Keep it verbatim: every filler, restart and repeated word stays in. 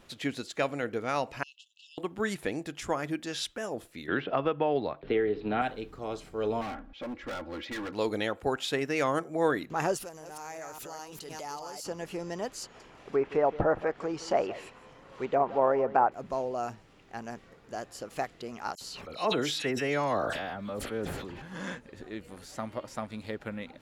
Massachusetts Governor Deval Patrick held a briefing to try to dispel fears of Ebola. There is not a cause for alarm. Some travelers here at Logan Airport say they aren't worried. My husband and I are flying to Dallas in a few minutes. We feel perfectly safe. We don't worry about Ebola, and uh, that's affecting us. But others say they are. I'm afraid if some, something happening